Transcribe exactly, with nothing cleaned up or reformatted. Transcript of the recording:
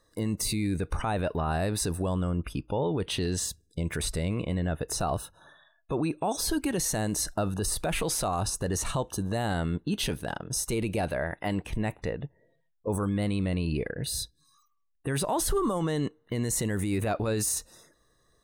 into the private lives of well-known people, which is interesting in and of itself. But we also get a sense of the special sauce that has helped them, each of them, stay together and connected over many, many years. There's also a moment in this interview that was